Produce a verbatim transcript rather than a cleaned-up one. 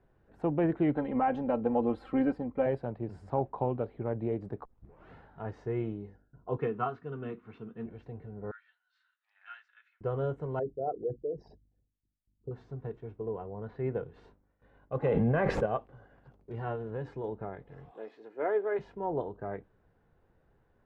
So basically you can imagine that the model freezes in place and he's so cold that he radiates the cold. I see. Okay, that's going to make for some interesting conversions. Guys, if you've done anything like that with this, post some pictures below. I want to see those. Okay, next up, we have this little character. This is a very, very small little character.